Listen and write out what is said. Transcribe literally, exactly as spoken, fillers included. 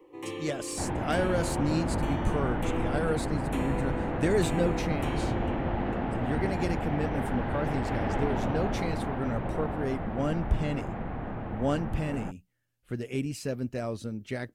Yes, the I R S needs to be purged. The I R S needs to be redressed. There is no chance, and you're going to get a commitment from McCarthy and these guys, there is no chance we're going to appropriate one penny, one penny for the eighty-seven thousand Jack